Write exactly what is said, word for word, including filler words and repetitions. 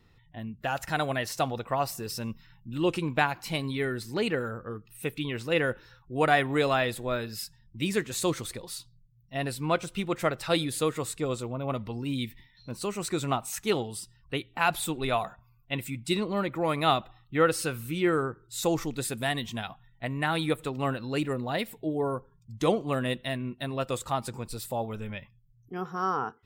And that's kind of when I stumbled across this. And looking back ten years later or fifteen years later, what I realized was these are just social skills. And as much as people try to tell you social skills or when they want to believe that social skills are not skills, they absolutely are. And if you didn't learn it growing up, you're at a severe social disadvantage now. And now you have to learn it later in life or don't learn it and, and let those consequences fall where they may. Uh-huh.